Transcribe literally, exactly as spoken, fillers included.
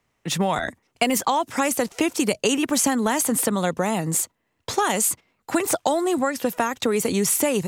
more. And is all priced at fifty to eighty percent less than similar brands. Plus, Quince only works with factories that use safe,